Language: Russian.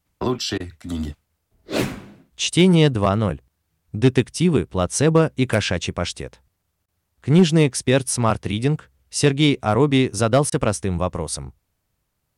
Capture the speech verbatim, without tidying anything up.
Лучшие книги. Чтение два ноль. Детективы, плацебо и кошачий паштет. Книжный эксперт Smart Reading Сергей Ароби задался простым вопросом.